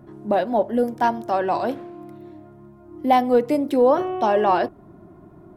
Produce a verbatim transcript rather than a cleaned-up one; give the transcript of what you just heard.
bởi một lương tâm tội lỗi. Là người tin Chúa, tội lỗi